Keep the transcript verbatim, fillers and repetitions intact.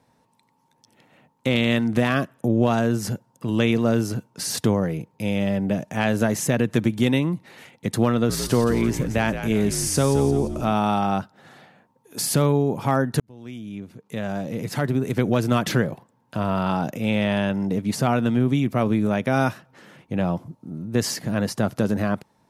And that was Layla's story. And as I said at the beginning, it's one of those stories, stories that, that is so uh, so hard to believe. Uh, it's hard to believe if it was not true. Uh, and if you saw it in the movie, you'd probably be like, ah, you know, this kind of stuff doesn't happen.